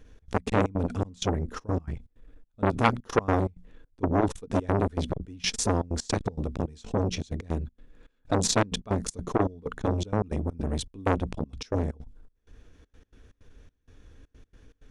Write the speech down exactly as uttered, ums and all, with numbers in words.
there came an answering cry, and at that cry the wolf at the end of his babiche song settled upon his haunches again, and sent back the call that comes only when there is blood upon the trail.